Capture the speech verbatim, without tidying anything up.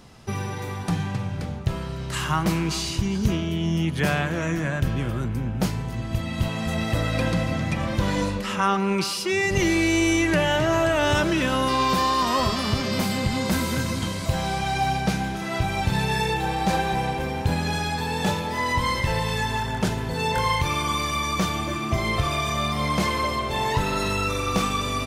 당신이라면 당신이라면